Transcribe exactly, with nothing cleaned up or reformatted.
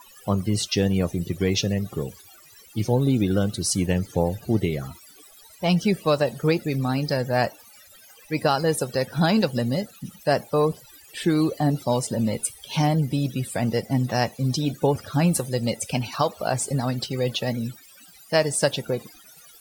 on this journey of integration and growth, if only we learn to see them for who they are. Thank you for that great reminder that regardless of the kind of limit, that both true and false limits can be befriended, and that indeed both kinds of limits can help us in our interior journey. That is such a great